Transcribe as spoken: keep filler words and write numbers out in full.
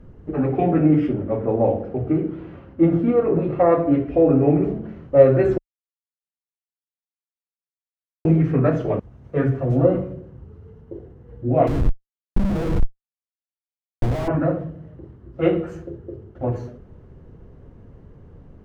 in the combination of the logs, okay? In here we have a polynomial. Uh, this one for this one is to let y lambda x plus